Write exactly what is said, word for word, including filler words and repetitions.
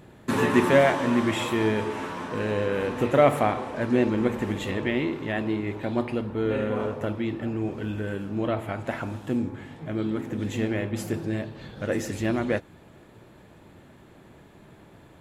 الدفاع اللي باش تترافع امام المكتب الجامعي، يعني كمطلب طالبين انه المرافعه نتاعهم تتم امام المكتب الجامعي باستثناء رئيس الجامعه.